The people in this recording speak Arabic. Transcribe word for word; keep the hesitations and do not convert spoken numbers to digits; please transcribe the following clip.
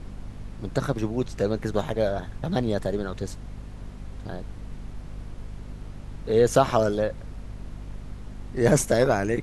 منتخب جيبوتي تقريبا كسبوا حاجه ثمانية تقريبا او تسعة. ايه صح ولا ايه؟ يا اسطى عيب عليك.